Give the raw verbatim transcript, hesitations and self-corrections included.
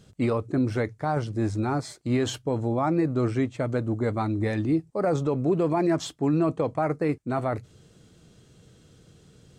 i o tym, że każdy z nas jest powołany do życia według Ewangelii oraz do budowania wspólnoty opartej na wartościach.